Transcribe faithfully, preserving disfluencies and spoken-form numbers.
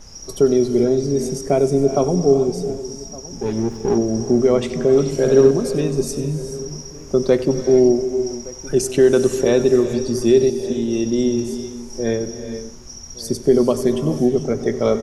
os torneios grandes, esses caras ainda estavam bons, assim. Daí o, o Guga, eu acho que ganhou do Federer algumas vezes, assim. Tanto é que o, o, a esquerda do Federer, eu ouvi dizer, é que ele é, se espelhou bastante no Guga para ter aquela